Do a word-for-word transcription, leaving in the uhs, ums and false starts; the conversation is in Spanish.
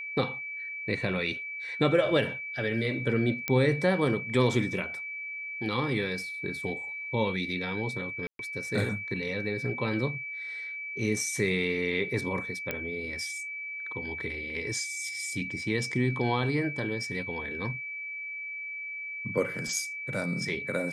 No, déjalo ahí. No, pero bueno, a ver, mi- pero mi poeta, bueno, yo no soy literato, ¿no? Yo es, es un hobby, digamos, algo que me gusta hacer, Ajá. que leer de vez en cuando. Es, eh, es Borges para mí, es como que es, si quisiera escribir como alguien, tal vez sería como él, ¿no? Borges, gran, Sí. gran